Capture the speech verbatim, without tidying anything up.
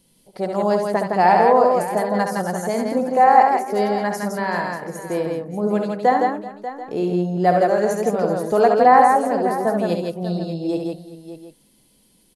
que no es tan caro, está en una zona céntrica, estoy en una zona este, muy bonita y la verdad es que me gustó la clase, me gusta mi, mi